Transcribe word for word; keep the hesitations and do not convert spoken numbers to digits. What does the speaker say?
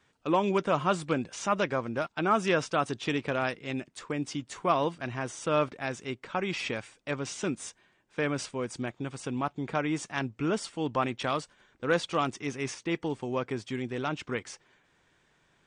Along with her husband, Sada Govender, Anazia started Chirikarai in twenty twelve and has served as a curry chef ever since. Famous for its magnificent mutton curries and blissful bunny chows, the restaurant is a staple for workers during their lunch breaks.